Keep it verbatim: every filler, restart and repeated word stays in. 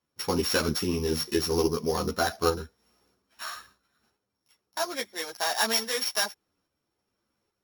twenty seventeen is, is a little bit more on the back burner. I would agree with that. I mean, there's stuff